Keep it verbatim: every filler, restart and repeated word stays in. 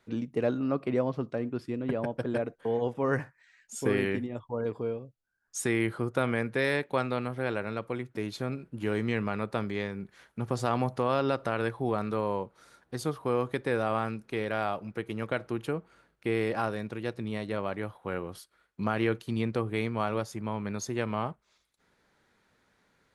literal no queríamos soltar, inclusive nos llevamos a pelear todo por, por ver quién Sí, iba a jugar el juego. sí, justamente cuando nos regalaron la PlayStation, yo y mi hermano también nos pasábamos toda la tarde jugando esos juegos que te daban, que era un pequeño cartucho que adentro ya tenía ya varios juegos. Mario quinientos Game o algo así más o menos se llamaba.